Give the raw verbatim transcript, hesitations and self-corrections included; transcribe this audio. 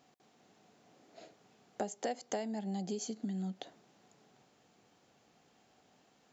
поставь таймер на десять минут